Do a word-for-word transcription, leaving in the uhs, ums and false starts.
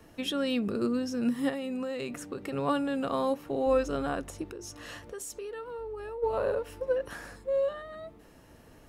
Usually moves and hind legs, but can run on all fours on not the speed of a werewolf.